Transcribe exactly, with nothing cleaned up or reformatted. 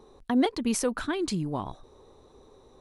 I meant to be so kind to you all.